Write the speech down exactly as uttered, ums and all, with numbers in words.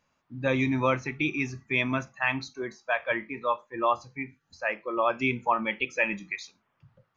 The university is famous thanks to its faculties of philosophy, psychology, informatics, and education.